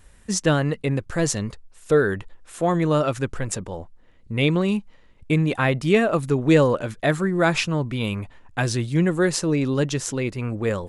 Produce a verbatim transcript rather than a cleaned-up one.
is done in the present, third, formula of the principle, namely, in the idea of the will of every rational being as a universally legislating will.